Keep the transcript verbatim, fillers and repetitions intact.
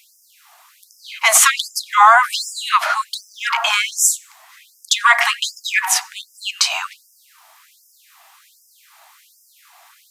And such our view of who God is directly impacts what you do.